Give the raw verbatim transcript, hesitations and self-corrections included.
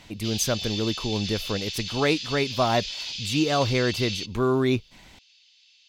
doing something really cool and different. It's a great, great vibe. G L Heritage Brewery.